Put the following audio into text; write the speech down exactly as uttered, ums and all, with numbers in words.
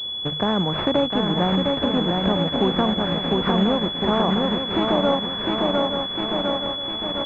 그러니까 뭐 쓰레기 무단 처리부터 뭐 고성 고성료부터 실제로 실제로